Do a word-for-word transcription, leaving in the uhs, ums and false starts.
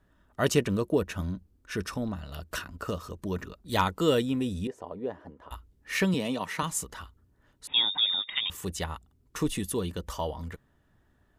而且整个过程是充满了坎坷和波折。雅各因为以扫怨恨他，声言要杀死他，附家出去做一个逃亡者。